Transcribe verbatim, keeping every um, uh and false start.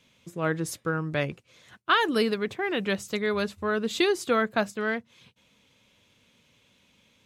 largest sperm bank. Oddly, the return address sticker was for the shoe store customer.